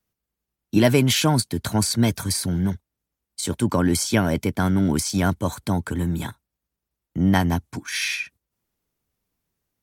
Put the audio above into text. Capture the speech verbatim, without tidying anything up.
Il avait une chance de transmettre son nom, surtout quand le sien était un nom aussi important que le mien. Nana Push.